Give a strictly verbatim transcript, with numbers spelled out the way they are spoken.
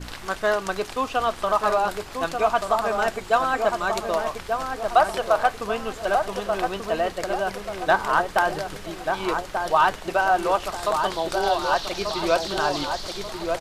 ما كان ما جبتوش انا بصراحه بقى، كان في واحد صاحبي معايا في الجامعه كان معاه جيتار بس، فاخدته منه استلفته منه يومين ثلاثه كده. لا قعدت اعزف فيه كتير، وقعدت بقى اللي هو شخصنت الموضوع، قعدت اجيب فيديوهات من عليه.